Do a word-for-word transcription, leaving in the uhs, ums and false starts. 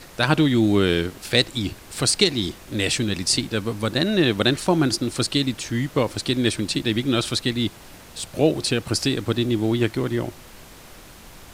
Der har du jo øh, fat i forskellige nationaliteter. Hvordan, øh, hvordan får man sådan forskellige typer og forskellige nationaliteter, i virkeligheden også forskellige sprog til at præstere på det niveau, I har gjort i år?